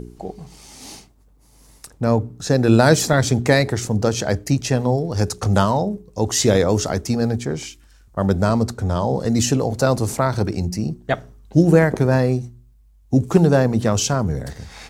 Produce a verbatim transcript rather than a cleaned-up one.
komen? Nou, zijn de luisteraars en kijkers van Dutch I T Channel, het kanaal, ook C I O's, I T-managers, maar met name het kanaal. En die zullen ongetwijfeld een vraag hebben, Inti. Ja. Hoe werken wij, hoe kunnen wij met jou samenwerken?